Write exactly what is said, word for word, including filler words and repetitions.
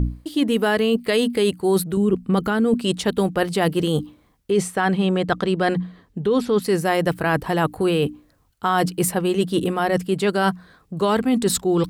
की दीवारें कई कई कोस दूर मकानों की छतों पर जा गिरीं। इस सानहे में तकरीबन दो सौ से ज़ायद अफराद हलाक हुए। आज इस हवेली की इमारत की जगह गवर्नमेंट स्कूल